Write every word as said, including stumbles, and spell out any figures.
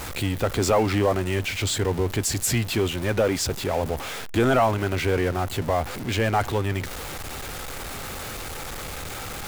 taký, také zaužívané niečo, čo si robil, keď si cítil, že nedarí sa ti, alebo generálny manažér je na teba, že je naklonený